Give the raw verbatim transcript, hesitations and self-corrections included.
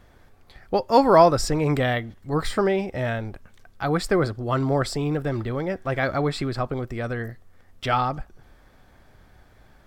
Well, overall, the singing gag works for me, and I wish there was one more scene of them doing it. Like, I, I wish he was helping with the other job.